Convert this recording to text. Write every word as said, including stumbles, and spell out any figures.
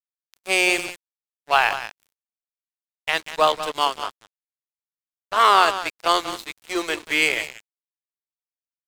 came flesh and dwelt among us. God becomes a human being.